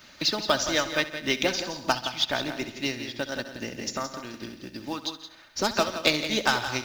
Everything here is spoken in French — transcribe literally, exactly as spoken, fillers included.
L'élection passée, en fait, les gars se sont battus jusqu'à aller vérifier les résultats dans les, les, les centres de, de, de, de vote. Ça a quand même aidé à